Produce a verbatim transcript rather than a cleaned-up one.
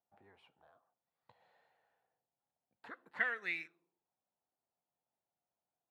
years from now. Currently,